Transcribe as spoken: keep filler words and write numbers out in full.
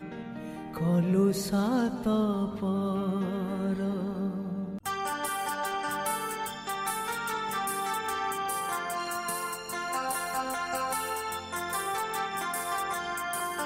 कलु सात पर